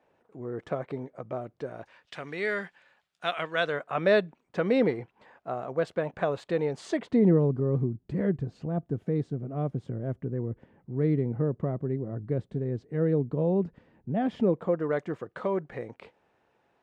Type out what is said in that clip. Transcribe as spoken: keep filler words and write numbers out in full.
We're talking about uh, Tamir, uh, or rather Ahmed Tamimi, uh, a West Bank Palestinian sixteen-year-old girl who dared to slap the face of an officer after they were raiding her property. Our guest today is Ariel Gold, National Co-Director for Code Pink.